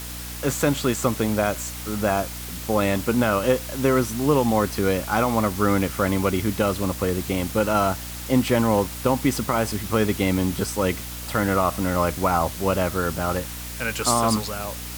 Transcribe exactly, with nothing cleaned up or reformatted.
essentially something that's that bland. But no, it, there was a little more to it. I don't want to ruin it for anybody who does want to play the game. But uh, in general, don't be surprised if you play the game and just like turn it off and are like, wow, whatever about it. And it just um, fizzles out.